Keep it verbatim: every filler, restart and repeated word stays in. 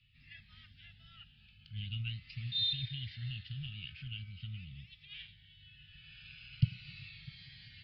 而且刚才传包抄的十号陈浩也是来自山东鲁能。